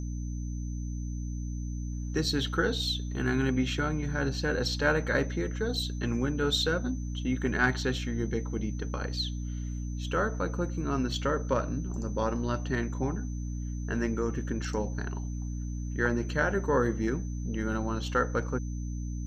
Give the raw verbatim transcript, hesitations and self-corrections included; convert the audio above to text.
This is Chris, and I'm going to be showing you how to set a static I P address in Windows seven so you can access your Ubiquiti device. Start by clicking on the Start button on the bottom left hand corner and then go to Control Panel. If you're in the category view, you're going to want to start by clicking